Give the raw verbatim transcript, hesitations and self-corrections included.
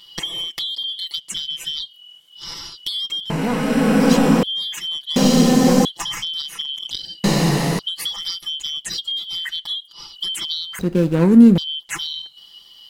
속에 여운이